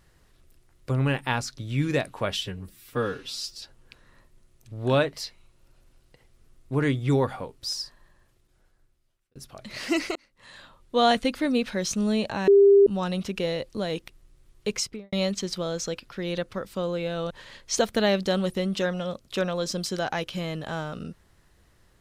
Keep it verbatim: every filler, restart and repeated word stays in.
But I'm going to ask you that question first. What what are your hopes for this podcast? Well, I think for me personally, I'm wanting to get like experience as well as like create a portfolio, stuff that I have done within journal journalism so that I can um,